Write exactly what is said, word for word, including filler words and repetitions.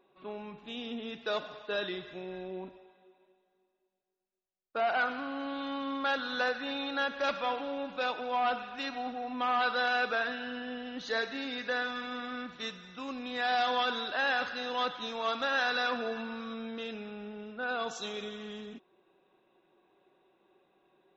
كنتم فيه تختلفون فأما الذين كفروا فأعذبهم عذابا شديدا في الدنيا والآخرة وما لهم من ناصرين